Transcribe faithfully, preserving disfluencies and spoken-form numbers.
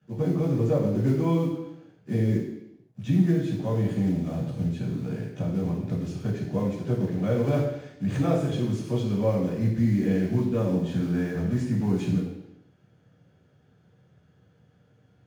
ובאים קודם בזה, אבל בגדול, ג'ינגל שכואב יכין לתוכנית של טאבר, אתה משחק שכואב משתתף בו כמנהל אורח, נכנס איכשהו בסופו של דבר ל-אי פי Wood Down של הביסטי בויז,